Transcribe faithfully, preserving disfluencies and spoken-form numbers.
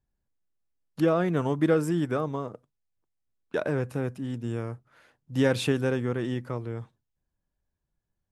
Ya aynen o biraz iyiydi ama ya evet evet iyiydi ya. Diğer şeylere göre iyi kalıyor.